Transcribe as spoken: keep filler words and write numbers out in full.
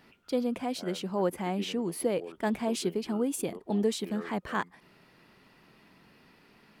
战争开始的时候，我才十五岁，刚开始非常危险，我们都十分害怕。